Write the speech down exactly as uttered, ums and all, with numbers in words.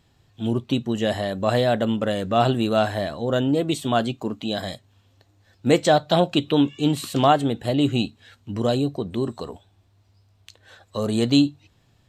मूर्ति पूजा है, बाह्य आडंबर है, बाल विवाह है और अन्य भी सामाजिक कुरीतियां हैं। मैं चाहता हूं कि तुम इन समाज में फैली हुई बुराइयों को दूर करो और यदि